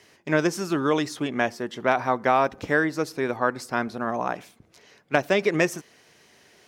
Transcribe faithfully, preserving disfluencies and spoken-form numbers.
You know, this is a really sweet message about how God carries us through the hardest times in our life. But I think it misses